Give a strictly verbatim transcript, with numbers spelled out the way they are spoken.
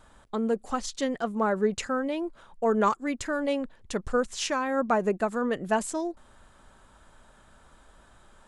On the question of my returning or not returning to Perthshire by the government vessel,